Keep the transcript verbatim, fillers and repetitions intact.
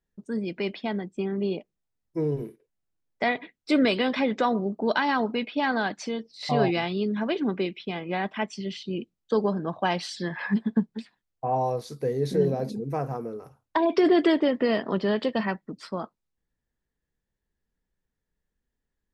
自己被骗的经历，嗯，但是就每个人开始装无辜，哎呀，我被骗了，其实是有哦原因，他为什么被骗？原来他其实是做过很多坏事。哦，是等于是来嗯，惩罚他们了。哎，对对对对对，我觉得这个还不错。